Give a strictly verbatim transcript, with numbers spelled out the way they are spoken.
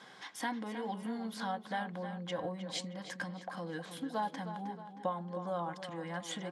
Sen böyle uzun saatler boyunca oyun içinde tıkanıp kalıyorsun. Zaten bu bağımlılığı artırıyor. Yani sürekli